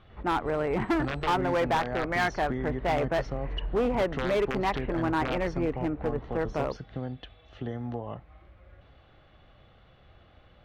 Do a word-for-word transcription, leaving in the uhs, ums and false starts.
not really on the way back to America per se, but we had made a connection when I interviewed him for the Serpo. Flame War.